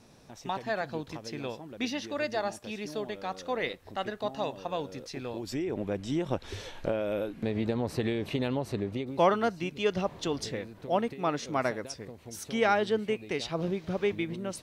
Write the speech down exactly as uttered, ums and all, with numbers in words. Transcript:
মাথায় রাখা উচিত ছিল, বিশেষ করে যারা স্কি রিসোর্টে কাজ করে তাদের কথাও ভাবা উচিত ছিল। করোনার দ্বিতীয় ধাপ চলছে, অনেক মানুষ মারা গেছে। স্কি আয়োজন দেখতে স্বাভাবিকভাবেই বিভিন্ন